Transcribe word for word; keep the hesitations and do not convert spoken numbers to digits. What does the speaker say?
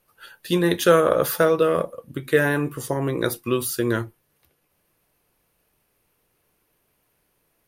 teenager, Felder began performing as blues singer.